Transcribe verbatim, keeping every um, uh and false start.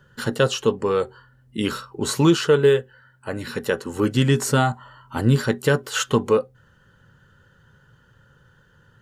хотят, чтобы их услышали, они хотят выделиться, они хотят, чтобы